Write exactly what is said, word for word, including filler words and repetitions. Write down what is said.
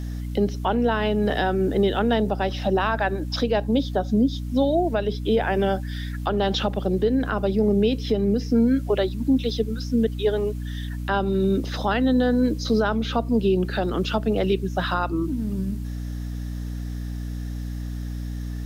ins Online, ähm, in den Online-Bereich verlagern, triggert mich das nicht so, weil ich eh eine Online-Shopperin bin. Aber junge Mädchen müssen oder Jugendliche müssen mit ihren ähm, Freundinnen zusammen shoppen gehen können und Shopping-Erlebnisse haben. Mhm.